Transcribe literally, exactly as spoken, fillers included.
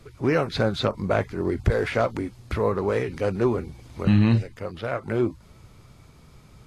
we don't send something back to the repair shop. We throw it away and got a new one when, mm-hmm. when it comes out new.